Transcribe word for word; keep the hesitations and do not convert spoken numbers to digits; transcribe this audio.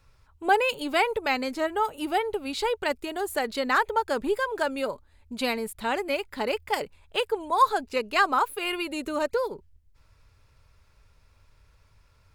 મને event મેનેજરનો event વિષય પ્રત્યેનો સર્જનાત્મક અભિગમ ગમ્યો, જેણે સ્થળને ખરેખર એક મોહક જગ્યામાં ફેરવી દીધું હતું.